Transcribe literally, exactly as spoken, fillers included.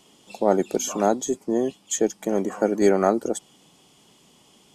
quali personaggi ne cerchino di far dire un altro